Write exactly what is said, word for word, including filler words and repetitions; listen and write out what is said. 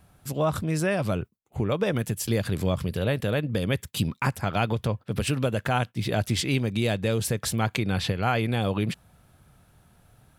לברוח מזה, אבל הוא לא באמת הצליח לברוח מטרליין, טרליין באמת כמעט הרג אותו, ופשוט בדקה ה-תשעים הגיע דאוס אקס מאקינה שלה, הנה ההורים